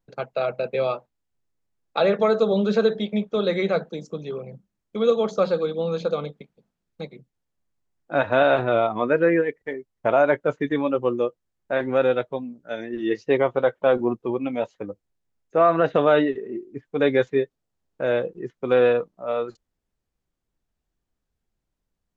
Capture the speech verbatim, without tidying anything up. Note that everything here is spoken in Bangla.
ঠাট্টা আড্ডা দেওয়া। আর এরপরে তো বন্ধুদের সাথে পিকনিক তো লেগেই থাকতো স্কুল জীবনে। তুমি তো করছো আশা করি বন্ধুদের সাথে অনেক পিকনিক, নাকি? আহ, হ্যাঁ হ্যাঁ, আমাদের এই এক খেলার একটা স্মৃতি মনে পড়লো। একবার এরকম আহ, এশিয়া কাপের একটা গুরুত্বপূর্ণ ম্যাচ ছিল। তো আমরা সবাই স্কুলে গেছি। আহ, স্কুলে